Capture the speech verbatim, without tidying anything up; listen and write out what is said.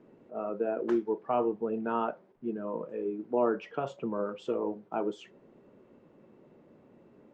uh, that we were probably not, you know, a large customer. So I was